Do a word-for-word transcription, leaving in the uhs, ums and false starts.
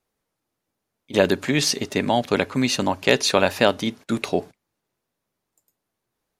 Il a de plus été membre de la commission d'enquête sur l'affaire dite d'Outreau.